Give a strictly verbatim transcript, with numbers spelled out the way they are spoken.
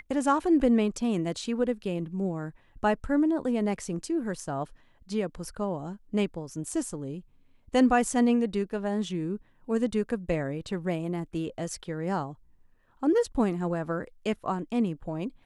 It has often been maintained that she would have gained more by permanently annexing to herself Giaposcoa, Naples, and Sicily, than by sending the Duke of Anjou or the Duke of Berry to reign at the Escurial. On this point, however, if on any point,